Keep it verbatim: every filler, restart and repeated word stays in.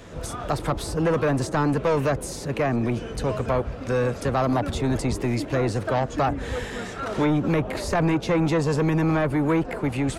That's perhaps a little bit understandable. That's, again, we talk about the development opportunities that these players have got, but we make seven, eight changes as a minimum every week. We've used